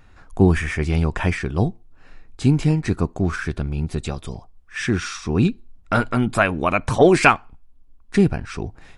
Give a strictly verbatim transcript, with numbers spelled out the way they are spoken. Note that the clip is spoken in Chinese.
故事时间又开始喽。今天这个故事的名字叫做是谁嗯嗯在我的头上。这本书